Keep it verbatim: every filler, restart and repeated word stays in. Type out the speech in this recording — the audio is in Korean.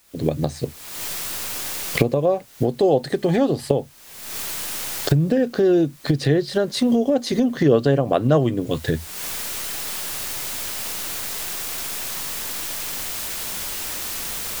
또 만났어. 그러다가 뭐 또 어떻게 또 헤어졌어. 근데 그, 그 제일 친한 친구가 지금 그 여자애랑 만나고 있는 것 같아.